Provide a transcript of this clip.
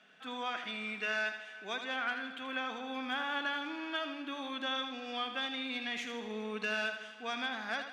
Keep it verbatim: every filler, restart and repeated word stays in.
وحيدا وجعلت له مالا ممدودا وبنين شهودا ومهدت